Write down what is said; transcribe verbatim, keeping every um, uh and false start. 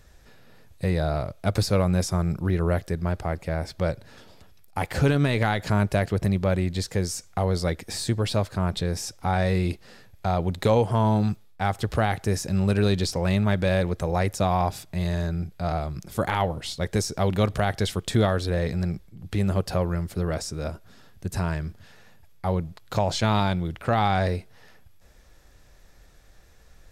a uh, episode on this on Redirected, my podcast, but I couldn't make eye contact with anybody just because I was like super self-conscious. I uh, would go home after practice and literally just lay in my bed with the lights off and um, for hours like this. I would go to practice for two hours a day and then be in the hotel room for the rest of the, the time. I would call Sean, we would cry.